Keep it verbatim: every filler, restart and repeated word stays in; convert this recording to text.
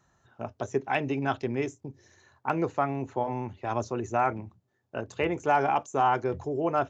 da passiert ein Ding nach dem nächsten. Angefangen vom, ja, was soll ich sagen, äh, Trainingslagerabsage, Corona